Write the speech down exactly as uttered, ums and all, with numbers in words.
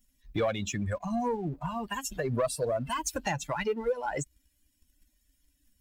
the audience, you can go, oh, oh, that's what they rustle around. That's what that's for. I didn't realize.